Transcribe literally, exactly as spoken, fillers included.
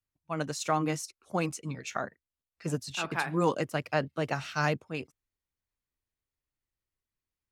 one of the strongest points in your chart because it's a, okay. it's real. It's like a like a high point.